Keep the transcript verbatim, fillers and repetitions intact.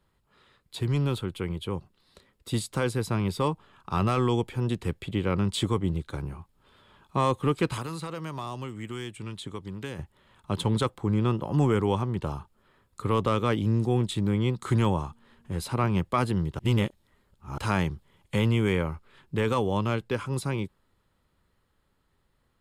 재밌는 설정이죠. 디지털 세상에서 아날로그 편지 대필이라는 직업이니까요. 아, 그렇게 다른 사람의 마음을 위로해주는 직업인데 아, 정작 본인은 너무 외로워합니다. 그러다가 인공지능인 그녀와 사랑에 빠집니다. 니네 아, time, anywhere, 내가 원할 때 항상